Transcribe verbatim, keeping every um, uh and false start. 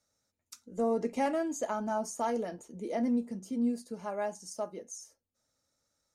Though the cannons are now silent, the enemy continues to harass the Soviets.